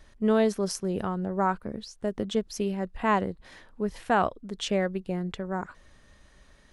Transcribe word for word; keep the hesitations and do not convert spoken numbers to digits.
noiselessly on the rockers that the gypsy had padded with felt, the chair began to rock.